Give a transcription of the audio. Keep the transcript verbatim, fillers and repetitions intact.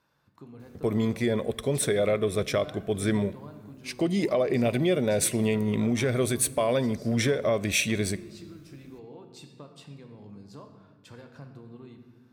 Podmínky jen od konce jara do začátku podzimu. Škodí ale i nadměrné slunění, může hrozit spálení kůže a vyšší riziko.